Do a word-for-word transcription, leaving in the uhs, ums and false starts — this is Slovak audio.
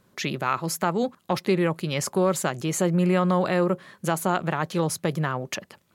či váhostavu. O štyri roky neskôr sa desať miliónov eur zasa vrátilo späť na účet.